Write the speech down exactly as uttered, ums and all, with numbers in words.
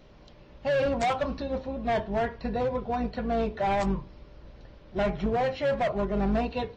Hey, welcome to the Food Network. Today we're going to make um, like jueche, but we're going to make it